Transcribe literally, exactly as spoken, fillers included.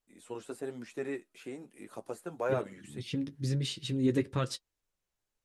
sonuçta senin müşteri şeyin, e, kapasiten bayağı Ya bir yüksek. şimdi bizim iş, şimdi yedek parça